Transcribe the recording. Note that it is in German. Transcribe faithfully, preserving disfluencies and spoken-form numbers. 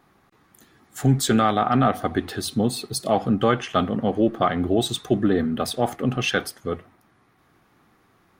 Funktionaler Analphabetismus ist auch in Deutschland und Europa ein großes Problem, das oft unterschätzt wird.